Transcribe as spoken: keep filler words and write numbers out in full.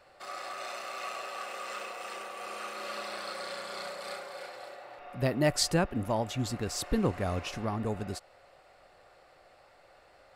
That next step involves using a spindle gouge to round over the